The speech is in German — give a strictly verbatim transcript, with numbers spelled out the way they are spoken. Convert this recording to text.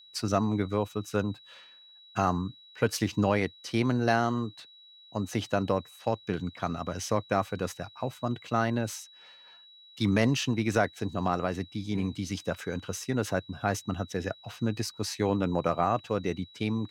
zusammengewürfelt sind, ähm, plötzlich neue Themen lernt und sich dann dort fortbilden kann. Aber es sorgt dafür, dass der Aufwand klein ist. Die Menschen, wie gesagt, sind normalerweise diejenigen, die sich dafür interessieren. Das heißt, man hat sehr, sehr offene Diskussionen, einen Moderator, der die Themen